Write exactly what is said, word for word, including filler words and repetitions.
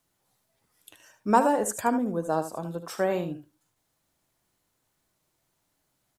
Mother is coming with us on the train.